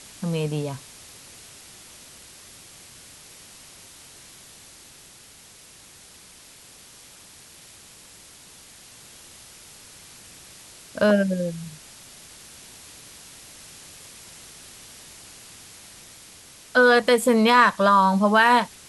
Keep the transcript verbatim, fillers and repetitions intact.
ทำไงดีอะเออเออแต่ฉันอยากลองเพราะว่า